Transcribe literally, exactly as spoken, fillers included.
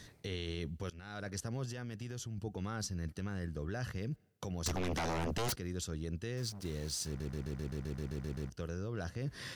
Eh, pues nada, ahora que estamos ya metidos un poco más en el tema del doblaje, como os he comentado antes, queridos oyentes, Jess, director de doblaje,